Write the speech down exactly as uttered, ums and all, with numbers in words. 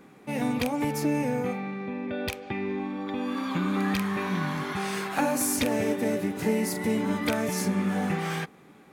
I say, baby, please be my bride tonight.